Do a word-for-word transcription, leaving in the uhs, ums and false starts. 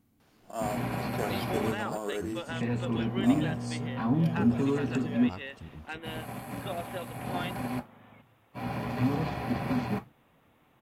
Now, Bigfoot, um, but we're really glad to be here. Absolutely fantastic to be here. And uh, got ourselves a pint.